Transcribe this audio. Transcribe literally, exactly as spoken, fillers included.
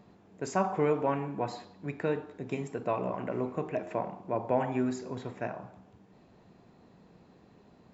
the South Korea won was weaker against the dollar on the local platform while bond yields also fell